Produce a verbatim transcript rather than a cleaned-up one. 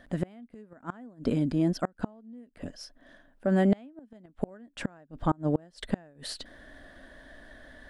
The Vancouver Island Indians are called Nootkas, from the name of an important tribe upon the west coast.